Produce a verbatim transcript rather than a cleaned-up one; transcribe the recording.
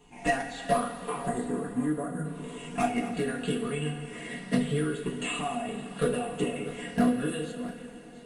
that spot. I hit the review button, I hit Dinner Cape Arena, and here's the tide for that day. Now this one.